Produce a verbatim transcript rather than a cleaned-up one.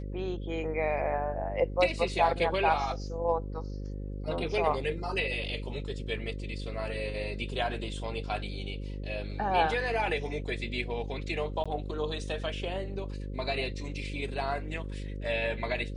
speaking eh, e poi Sì, sì, sì, spostarmi anche a tasso quella, sotto, non lo anche quella non so. è male e comunque ti permette di suonare, di creare dei suoni carini. Ehm, in Eh, generale, comunque ti dico, continua un po' con quello che stai facendo, magari aggiungici il ragno, eh, magari